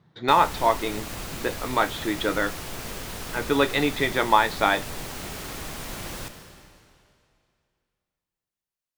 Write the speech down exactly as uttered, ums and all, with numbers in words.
not talking much to each other. I feel like any change on my side